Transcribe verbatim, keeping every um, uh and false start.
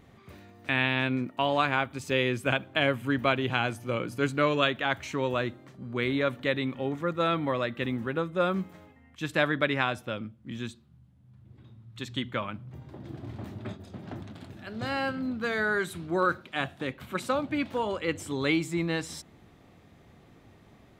And all I have to say is that everybody has those. There's no like actual like way of getting over them or like getting rid of them. Just everybody has them. You just, just keep going. And then there's work ethic. For some people, it's laziness.